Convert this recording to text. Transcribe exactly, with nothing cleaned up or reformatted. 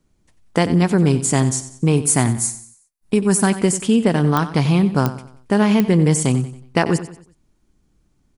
That never made sense, made sense. It was like this key that unlocked a handbook that I had been missing, that was